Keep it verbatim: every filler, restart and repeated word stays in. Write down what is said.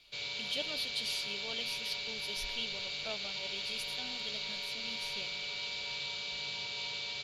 Il giorno successivo le si scuse, scrivono, provano e registrano delle canzoni insieme.